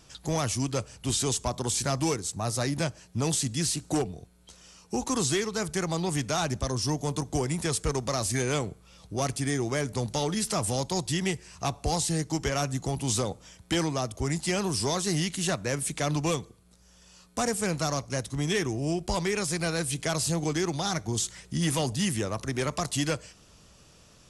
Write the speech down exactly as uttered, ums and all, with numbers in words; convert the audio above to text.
com a ajuda dos seus patrocinadores, mas ainda não se disse como. O Cruzeiro deve ter uma novidade para o jogo contra o Corinthians pelo Brasileirão. O artilheiro Wellington Paulista volta ao time após se recuperar de contusão. Pelo lado corintiano, Jorge Henrique já deve ficar no banco. Para enfrentar o Atlético Mineiro, o Palmeiras ainda deve ficar sem o goleiro Marcos e Valdívia na primeira partida